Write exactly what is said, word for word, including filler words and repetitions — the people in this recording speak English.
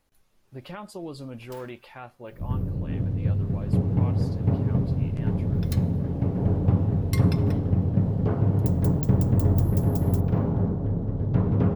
The council was a majority Catholic enclave in the otherwise Protestant county Antrim.